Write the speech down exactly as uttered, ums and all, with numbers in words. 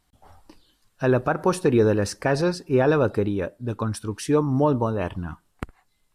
A la part posterior de les cases hi ha la vaqueria, de construcció molt moderna.